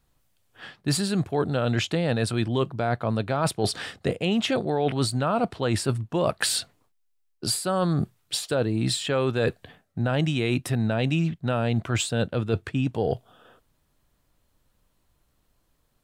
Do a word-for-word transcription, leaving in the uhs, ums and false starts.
This is important to understand as we look back on the Gospels. The ancient world was not a place of books. Some studies show that ninety-eight to ninety-nine percent of the people